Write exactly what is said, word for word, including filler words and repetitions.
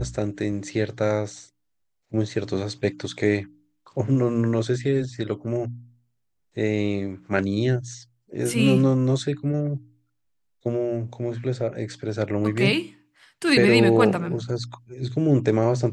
bastante en ciertas, como en ciertos aspectos que, o no, no, no sé si decirlo como eh, manías, es- no, Sí, no, no sé cómo, cómo, cómo expresar- expresarlo muy ok. bien, Tú dime, dime, pero, cuéntame. o sea, es, es como un tema bastante